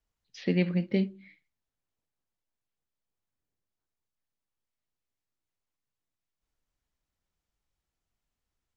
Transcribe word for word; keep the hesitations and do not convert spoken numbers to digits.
célébrité.